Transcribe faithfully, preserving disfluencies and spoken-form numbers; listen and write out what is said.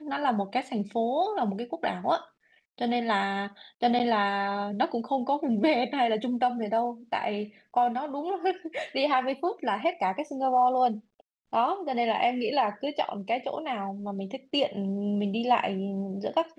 Nó là một cái thành phố, là một cái quốc đảo á, cho nên là cho nên là nó cũng không có vùng ven hay là trung tâm gì đâu, tại coi nó đúng đi hai mươi phút là hết cả cái Singapore luôn. Đó, cho nên là em nghĩ là cứ chọn cái chỗ nào mà mình thích tiện mình đi lại giữa các